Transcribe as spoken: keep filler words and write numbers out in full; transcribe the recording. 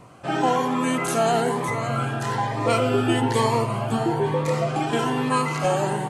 Hold me tight, let me go in my heart.